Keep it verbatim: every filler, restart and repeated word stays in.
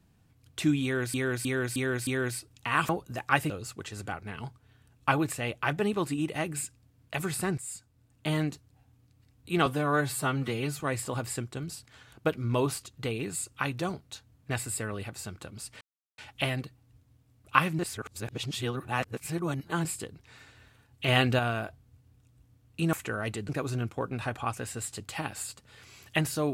two years, years, years, years, years after, I think those, which is about now, I would say I've been able to eat eggs ever since. And, you know, there are some days where I still have symptoms, but most days I don't necessarily have symptoms. And I've never understood. And, uh, you know, after I did think that was an important hypothesis to test. And so